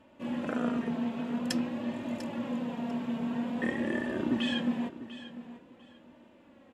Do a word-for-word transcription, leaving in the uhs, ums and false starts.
Um, and